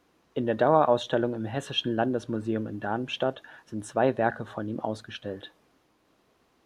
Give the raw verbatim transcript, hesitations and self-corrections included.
In der Dauerausstellung im Hessischen Landesmuseum in Darmstadt sind zwei Werke von ihm ausgestellt.